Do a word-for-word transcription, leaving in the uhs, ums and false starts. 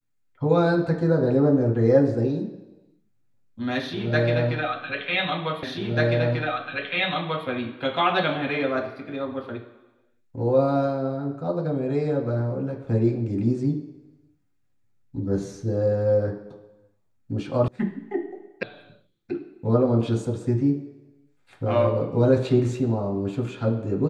هو انت كده غالبا الريال زيي. ماشي، ده كده و... كده تاريخيا اكبر فريق. ماشي ده كده و... كده تاريخيا اكبر فريق. كقاعده جماهيريه بقى، تفتكر ايه اكبر فريق؟ وقاعدة جماهيرية بقى هقول لك فريق انجليزي، بس آه، مش ارسنال ولا مانشستر سيتي. ف... اه. ولا تشيلسي، ما ما بشوفش حد.